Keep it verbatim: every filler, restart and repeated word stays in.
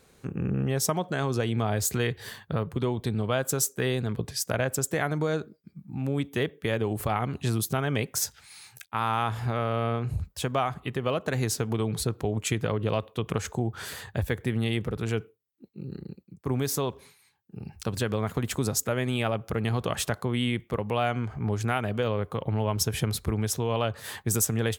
Mě samotného zajímá, jestli budou ty nové cesty nebo ty staré cesty, anebo je můj tip je, doufám, že zůstane mix a třeba i ty veletrhy se budou muset poučit a udělat to trošku efektivněji, protože průmysl dobře, byl na chviličku zastavený, ale pro něho to až takový problém možná nebyl. Jako omlouvám se všem z průmyslu, ale vy jste se měli